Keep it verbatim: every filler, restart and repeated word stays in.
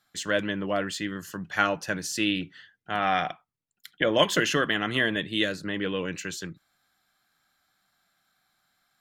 Redmond, the wide receiver from Powell, Tennessee. Uh, you know, long story short, man, I'm hearing that he has maybe a little interest in